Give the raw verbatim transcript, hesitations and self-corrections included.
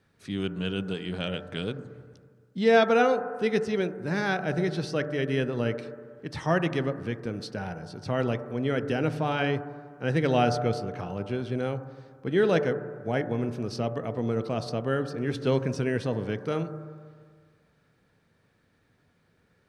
If you admitted that you had it good? Yeah, but I don't think it's even that. I think it's just like the idea that like it's hard to give up victim status. It's hard like when you identify, and I think a lot of this goes to the colleges, you know, when you're like a white woman from the sub- upper middle class suburbs and you're still considering yourself a victim,